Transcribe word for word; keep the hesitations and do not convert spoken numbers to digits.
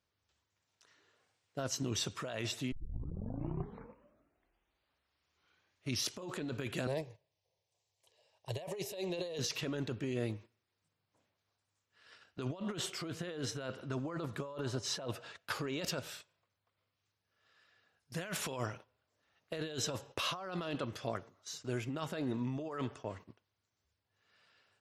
That's no surprise to you. He spoke in the beginning, and everything that is came into being. The wondrous truth is that the Word of God is itself creative. Therefore, it is of paramount importance. There's nothing more important